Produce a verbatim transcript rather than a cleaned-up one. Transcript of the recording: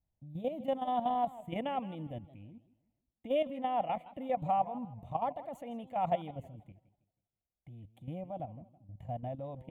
ये जनाः सेनां निन्दन्ति ते विना राष्ट्रियभावं भाटकसैनिकाः एव सन्ति। ते केवलं धनलोभे